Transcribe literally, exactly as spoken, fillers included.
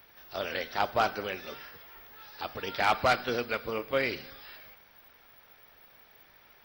அவர்களை காப்பாற்ற வேண்டும். அப்படி காப்பாற்றுகின்ற பொறுப்பை